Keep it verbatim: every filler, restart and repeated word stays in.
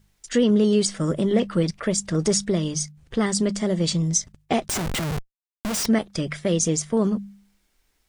Extremely useful in liquid crystal displays, plasma televisions, et cetera. Asymmetric phases form